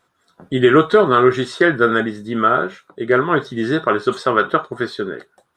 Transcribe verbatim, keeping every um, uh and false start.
Il est l'auteur d'un logiciel d'analyse d'images, également utilisé par les observateurs professionnels.